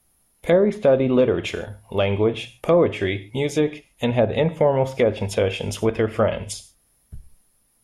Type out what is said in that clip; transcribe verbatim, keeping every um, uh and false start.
Perry studied literature, language, poetry, music, and had informal sketching sessions with her friends.